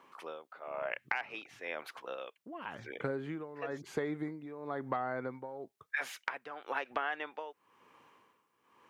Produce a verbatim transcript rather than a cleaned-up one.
Club card. I hate Sam's Club. Why? Because you don't like saving. You don't like buying in bulk. That's, I don't like buying in bulk.